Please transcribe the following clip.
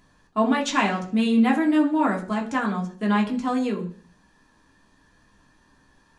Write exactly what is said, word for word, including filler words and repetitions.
Oh, my child, may you never know more of Black Donald than I can tell you.